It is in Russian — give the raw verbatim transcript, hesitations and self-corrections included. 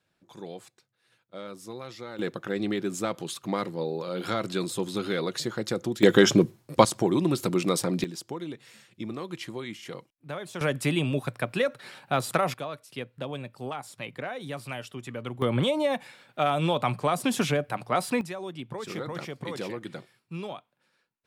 Крофт залажали, по крайней мере, запуск Marvel Guardians of the Galaxy, хотя тут я, конечно, поспорю, но мы с тобой же на самом деле спорили, и много чего еще. Давай все же отделим мух от котлет. Страж Галактики — это довольно классная игра, я знаю, что у тебя другое мнение, но там классный сюжет, там классные диалоги и прочее, сюжет, прочее, да, прочее. И диалоги, да. Но